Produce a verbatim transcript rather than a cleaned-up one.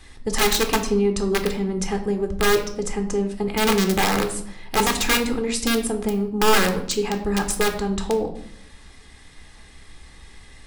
Natasha continued to look at him intently with bright, attentive, and animated eyes, as if trying to understand something more which he had perhaps left untold.